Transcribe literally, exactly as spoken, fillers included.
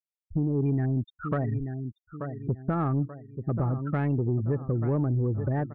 eighty-nine's Crash, the song about trying to resist a woman who is bad